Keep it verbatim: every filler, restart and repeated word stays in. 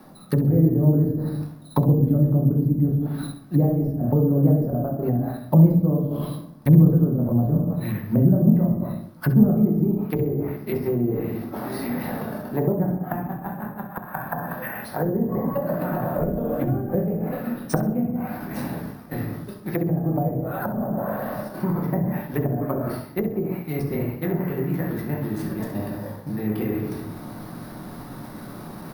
de mujeres, de hombres, con convicciones, con principios, leales al pueblo, leales a la patria, honestos, en un proceso de transformación. Me ayuda mucho. Jesús Ramírez, sí, que este, le toca. A ver, ¿sabes qué? ¿Qué le echa la culpa a él? Le echa la culpa a él. Es que este, él es el que le dice al presidente de que